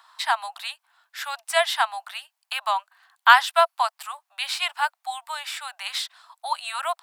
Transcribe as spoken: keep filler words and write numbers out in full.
সামগ্রী, সজ্জার সামগ্রী এবং আসবাবপত্র বেশিরভাগ পূর্ব এশীয় দেশ ও ইউরোপ